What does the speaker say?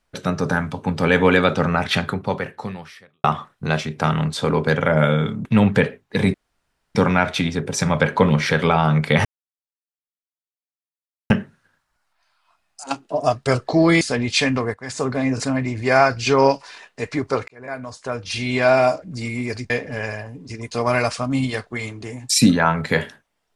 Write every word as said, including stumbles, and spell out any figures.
per tanto tempo, appunto, lei voleva tornarci anche un po' per conoscerla, la città, non solo per, eh, non per ritornarci di sé per sé, ma per conoscerla anche. Ah, oh, ah, per cui stai dicendo che questa organizzazione di viaggio è più perché lei ha nostalgia di, ri- eh, di ritrovare la famiglia, quindi. Sì, anche.